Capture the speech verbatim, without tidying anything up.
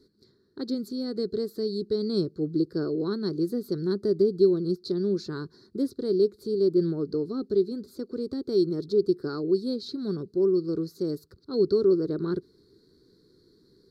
Agenția de presă I P N publică o analiză semnată de Dionis Cenușa despre lecțiile din Moldova privind securitatea energetică a U E și monopolul rusesc. Autorul remarcă